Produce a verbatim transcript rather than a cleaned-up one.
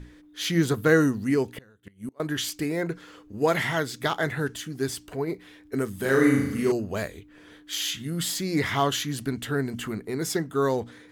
she is a very real character. You understand what has gotten her to this point in a very real way. You see how she's been turned into an innocent girl